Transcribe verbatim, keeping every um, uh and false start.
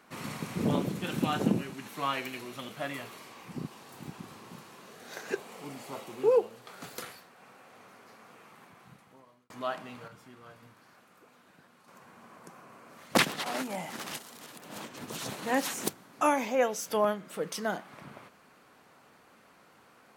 Well, if it's going to fly somewhere, we'd fly even if it was on the patio. Wouldn't slap the window. Lightning, I see lightning. Oh yeah. That's our hailstorm for tonight.